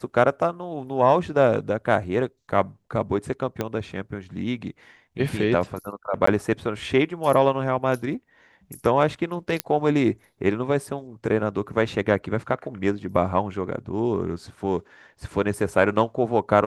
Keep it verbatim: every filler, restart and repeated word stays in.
O cara tá no, no auge da, da carreira, acab- acabou de ser campeão da Champions League, enfim, tava Perfeito. fazendo um trabalho excepcional, cheio de moral lá no Real Madrid. Então acho que não tem como ele. Ele não vai ser um treinador que vai chegar aqui, e vai ficar com medo de barrar um jogador, ou se for, se for necessário, não convocar